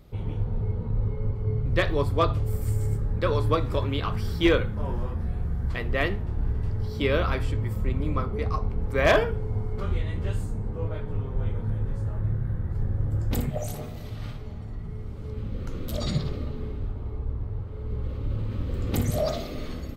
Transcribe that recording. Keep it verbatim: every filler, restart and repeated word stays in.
Maybe. That was what that was what got me up here. Oh, okay. And then here I should be flinging my way up there? Okay, and then just go back to where you were doing this now.